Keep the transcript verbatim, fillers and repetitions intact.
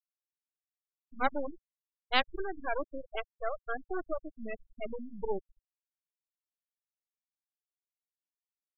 ভাবুন, এখনো ভারতের একটাও আন্তর্জাতিক ম্যাচ খেলেনি বোল্ট।